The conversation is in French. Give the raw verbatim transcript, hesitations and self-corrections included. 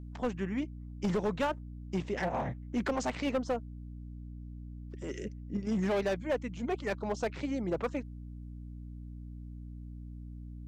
proche de lui, il le regarde, et il fait... Il commence à crier comme ça. Et, il, genre, il a vu la tête du mec, il a commencé à crier, mais il a pas fait...